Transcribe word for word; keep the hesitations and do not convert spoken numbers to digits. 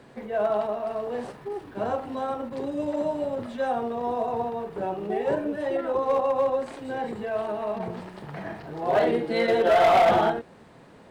Ялись каплан буджано, там мирний розмір'я. Ой, ти рад.